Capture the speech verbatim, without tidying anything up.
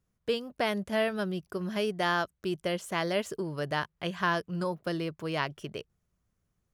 Pink panther ꯃꯃꯤ ꯀꯨꯝꯍꯩꯗ Peter sailors ꯎꯕꯗ ꯑꯩꯍꯥꯛ ꯅꯣꯛꯄ ꯂꯦꯞꯄꯣ ꯌꯥꯈꯤꯗꯦ ꯫